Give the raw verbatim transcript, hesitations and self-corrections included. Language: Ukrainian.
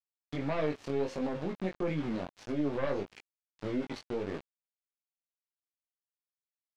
і мають своє самобутнє коріння, свою велич, свою історію.